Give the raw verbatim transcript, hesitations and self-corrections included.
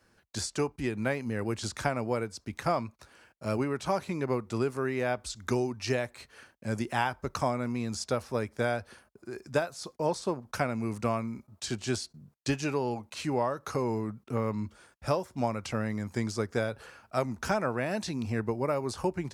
dystopian nightmare, which is kind of what it's become. Uh, we were talking about delivery apps, Gojek, uh, the app economy and stuff like that. That's also kind of moved on to just digital Q R code um, health monitoring and things like that. I'm kind of ranting here, but what I was hoping